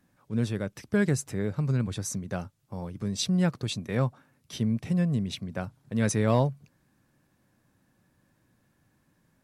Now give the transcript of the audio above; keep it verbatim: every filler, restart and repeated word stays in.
오늘 저희가 특별 게스트 한 분을 모셨습니다. 어, 이분 심리학 도시인데요. 김태년 님이십니다. 안녕하세요.